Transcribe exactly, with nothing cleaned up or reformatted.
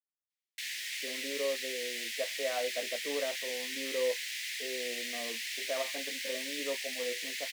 que un libro de, ya sea de caricaturas o un libro eh, no, que sea bastante entretenido como de ciencia